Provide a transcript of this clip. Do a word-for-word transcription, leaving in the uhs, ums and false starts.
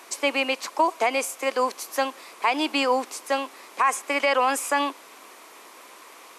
Чи би мэдхгүй таны сэтгэл өвдсөн, таны бие өвдсөн, та сэтгэлээр унсан